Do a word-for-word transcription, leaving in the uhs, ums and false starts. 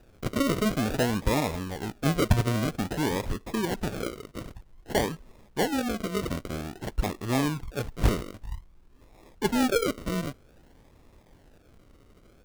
If you think you sound wrong, that we end up having listened to it for two episodes. So, what we're going to listen to is part one of two. If you